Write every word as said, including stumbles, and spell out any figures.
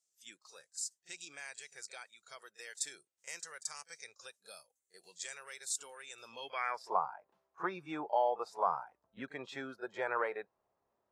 few clicks. Piggy Magic has got you covered there too. Enter a topic and click go. It will generate a story in the mobile slide. Preview all the slides. You can choose the generated